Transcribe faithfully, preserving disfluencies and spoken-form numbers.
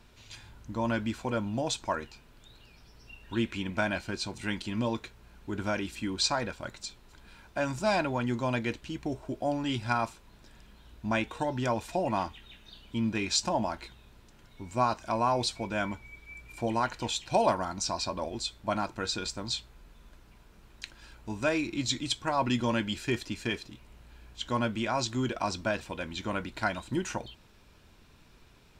gonna be for the most part reaping benefits of drinking milk with very few side effects. And then when you're gonna get people who only have microbial fauna in their stomach that allows for them for lactose tolerance as adults, but not persistence, they it's, it's probably gonna be fifty fifty. It's gonna be as good as bad for them. It's gonna be kind of neutral.